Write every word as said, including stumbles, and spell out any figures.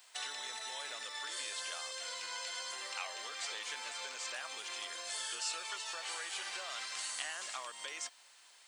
we employed on the previous job. Our workstation has been established here, the surface preparation done, and our base